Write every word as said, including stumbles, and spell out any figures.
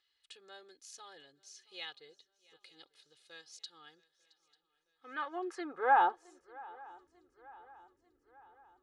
After a moment's silence, he added, looking up for the first time, "I'm not wanting brass."